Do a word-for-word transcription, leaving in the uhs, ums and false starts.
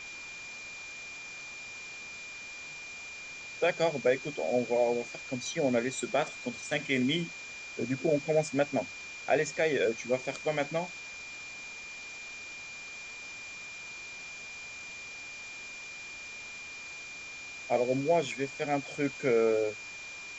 D'accord, bah écoute, on va, on va faire comme si on allait se battre contre cinq ennemis. Euh, du coup, on commence maintenant. Allez, Sky, euh, tu vas faire quoi maintenant? Alors moi, je vais faire un truc. euh,